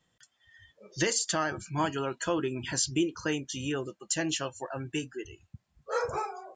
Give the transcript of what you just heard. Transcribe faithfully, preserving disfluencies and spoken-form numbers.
This type of modular coding has been claimed to yield the potential for ambiguity.